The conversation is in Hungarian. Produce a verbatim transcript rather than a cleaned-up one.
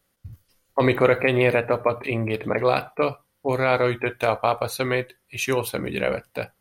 Amikor a kenyérre tapadt ingét meglátta, orrára ütötte a pápaszemét, és jó szemügyre vette.